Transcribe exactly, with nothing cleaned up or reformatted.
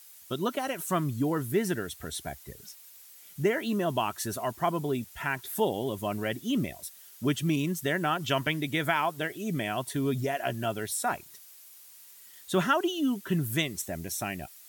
But look at it from your visitors' perspectives. Their email boxes are probably packed full of unread emails, which means they're not jumping to give out their email to yet another site. So how do you convince them to sign up?